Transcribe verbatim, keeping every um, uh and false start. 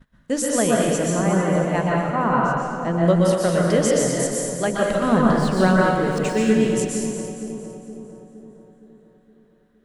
This lake is a mile and a half across and looks from a distance like a pond surrounded with trees.